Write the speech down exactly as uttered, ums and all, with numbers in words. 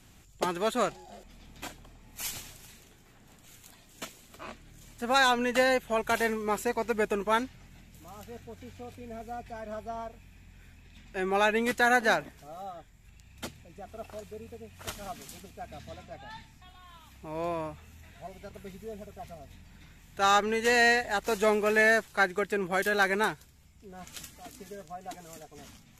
পাঁচ বছর। আচ্ছা ভাই, আপনি যে ফল কাটেন মাসে কত বেতন পান? মাসে পঁচিশশো, তিন হাজার, চার হাজার। এই মলা রিঙ্গি চার হাজার? হ্যাঁ, যাত্রা ফল বেরি থেকে টাকা হবে, টাকা ফলের টাকা। ও, ফল যত বেশি দিবে সেটা টাকা হবে। তা আপনি যে এত জঙ্গলে কাজ করছেন, ভয়টা লাগে না? না, কাজ থেকে ভয় লাগে না এখন।